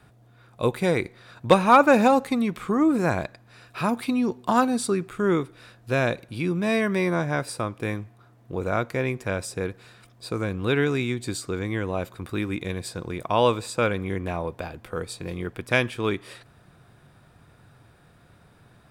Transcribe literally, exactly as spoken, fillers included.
Okay, but how the hell can you prove that? How can you honestly prove that you may or may not have something without getting tested? So then literally you just living your life completely innocently, all of a sudden you're now a bad person and you're potentially